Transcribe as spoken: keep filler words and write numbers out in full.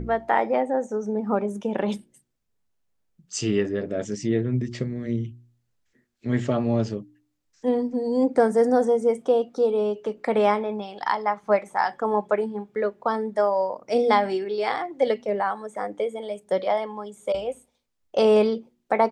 batallas a sus mejores guerreros. Sí, es verdad, eso sí es un dicho muy, muy famoso. Ujú. Entonces no sé si es que quiere que crean en él a la fuerza, como por ejemplo cuando en la Biblia, de lo que hablábamos antes, en la historia de Moisés, él para